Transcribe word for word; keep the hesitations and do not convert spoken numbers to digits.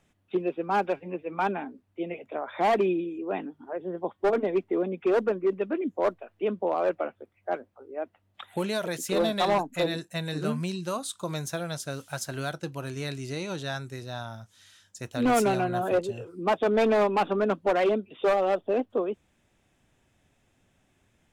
fin de semana tras fin de semana tiene que trabajar y bueno, a veces se pospone, viste, bueno, y quedó pendiente, pero no importa, tiempo va a haber para festejar, olvídate. Julio, ¿recién en el, en el, en el dos mil dos comenzaron a, sal, a saludarte por el Día del D J o ya antes ya se establecía no, no, no, una no, fecha? No, más o menos, más o menos por ahí empezó a darse esto, viste.